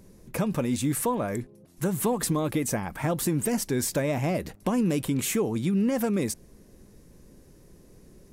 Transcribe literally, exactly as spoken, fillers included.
Companies you follow? The Vox Markets app helps investors stay ahead by making sure you never miss